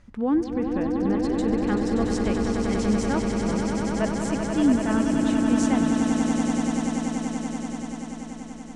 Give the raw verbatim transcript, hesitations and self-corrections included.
Dwan's referred the matter to the Council of State and himself proposed that sixteen thousand should be sent.